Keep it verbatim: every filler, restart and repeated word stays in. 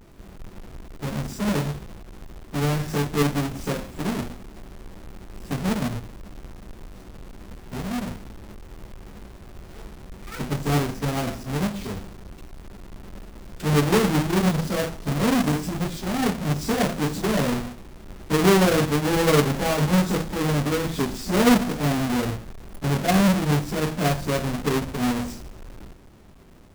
But instead, he asks that they be set free, forgiven. Why? Because that is God's nature. When the Lord revealed himself to Moses, he described himself this way: the Lord, the Lord, the God merciful and gracious, slow to anger, and abounding in steadfast love and faithfulness,